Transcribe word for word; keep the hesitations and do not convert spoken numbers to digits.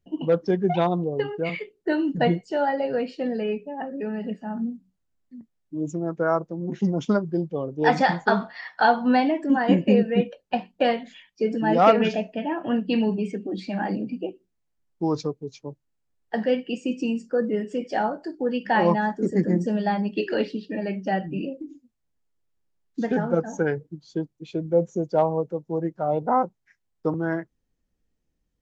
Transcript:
बच्चे की जान लोगे तुम क्या? तुम बच्चों वाले क्वेश्चन लेके आ रही हो मेरे सामने। इसमें तो यार तुमने मतलब दिल तोड़ दिया अच्छा एकदम से। अब अब मैं ना तुम्हारे फेवरेट एक्टर, जो तुम्हारे यार फेवरेट एक्टर है उनकी मूवी से पूछने वाली हूँ, ठीक है? पूछो पूछो। अगर किसी चीज को दिल से चाहो तो पूरी ओ कायनात उसे तुमसे मिलाने की कोशिश में लग जाती है। बताओ शिद्दत बताओ। से शि- शिद्दत से चाहो तो पूरी कायनात तुम्हें